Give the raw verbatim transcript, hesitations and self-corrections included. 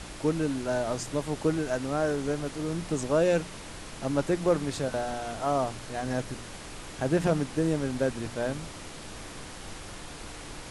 كل الاصناف وكل الانواع، زي ما تقول انت صغير اما تكبر مش ه... اه يعني هت... هتفهم الدنيا من بدري، فاهم؟